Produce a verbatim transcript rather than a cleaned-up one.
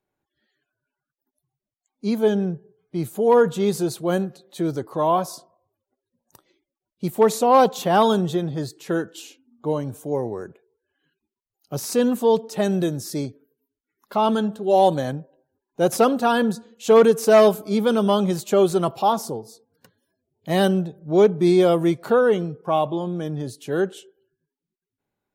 Even before Jesus went to the cross, He foresaw a challenge in His church going forward. A sinful tendency, common to all men, that sometimes showed itself even among His chosen apostles, and would be a recurring problem in His church.